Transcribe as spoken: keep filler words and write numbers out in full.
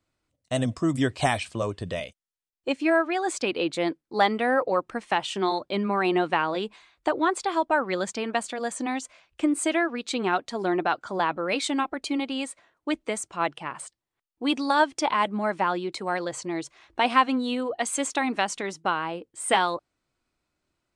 and improve your cash flow today. If you're a real estate agent, lender, or professional in Moreno Valley that wants to help our real estate investor listeners, consider reaching out to learn about collaboration opportunities with this podcast. We'd love to add more value to our listeners by having you assist our investors buy, sell,